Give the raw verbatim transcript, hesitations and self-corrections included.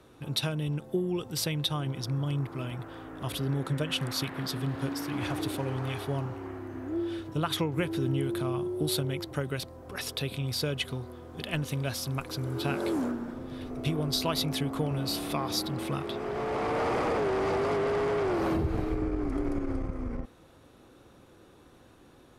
and turn in all at the same time is mind-blowing after the more conventional sequence of inputs that you have to follow in the F one. The lateral grip of the newer car also makes progress breathtakingly surgical at anything less than maximum tack. The P one slicing through corners fast and flat.